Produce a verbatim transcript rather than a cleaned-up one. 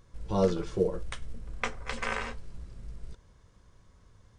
positive four.